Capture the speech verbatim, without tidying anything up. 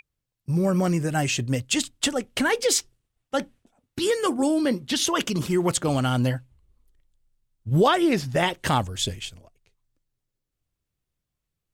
more money than I should admit. Just to like, can I just like be in the room and just so I can hear what's going on there? What is that conversation like?